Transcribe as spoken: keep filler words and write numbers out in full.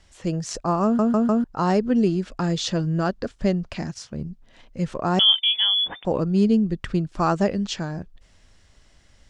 things are, I believe I shall not offend Catherine if I for a meeting between father and child.